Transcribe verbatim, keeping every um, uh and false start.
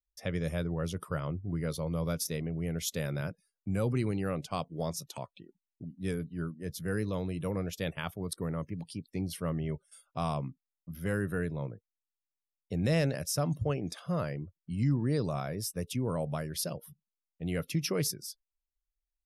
heavy the head that wears a crown. We guys all know that statement. We understand that. Nobody, when you're on top, wants to talk to you. you you're, it's very lonely. You don't understand half of what's going on. People keep things from you. Um, very, very lonely. And then at some point in time, you realize that you are all by yourself and you have two choices.